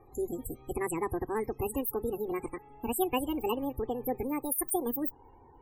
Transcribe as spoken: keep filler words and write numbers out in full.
की गई थी। इतना ज्यादा प्रोटोकॉल तो प्रेसिडेंट को भी नहीं मिला करता। रशियन प्रेसिडेंट व्लादिमीर पुतिन जो दुनिया के सबसे महफूज